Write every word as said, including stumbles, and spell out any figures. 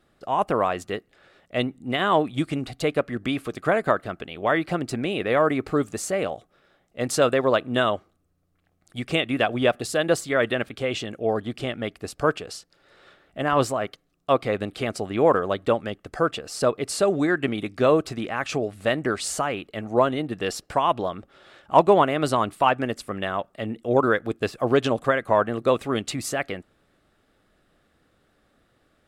authorized it. And now you can t- take up your beef with the credit card company. Why are you coming to me? They already approved the sale. And so they were like, no, you can't do that. Well, you have to send us your identification or you can't make this purchase. And I was like, okay, then cancel the order. Like, don't make the purchase. So it's so weird to me to go to the actual vendor site and run into this problem. I'll go on Amazon five minutes from now and order it with this original credit card, and it'll go through in two seconds.